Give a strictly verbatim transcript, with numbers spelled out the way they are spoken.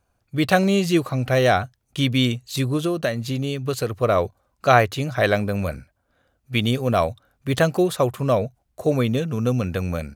"बिथांनि जिउखांथाया गिबि जिगुजौ दाइनजि नि बोसोरफोराव गाहायथिं हायलांदोंमोन, बिनि उनाव बिथांखौ सावथुनाव खमैनो नुनो मोनदोंमोन।"